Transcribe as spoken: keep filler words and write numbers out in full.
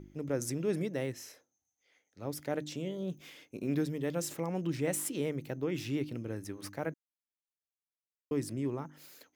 no Brasil em dois mil e dez. Lá os caras tinham... Em dois mil e dez nós falavam do G S M, que é dois G aqui no Brasil. Os caras... dois mil lá,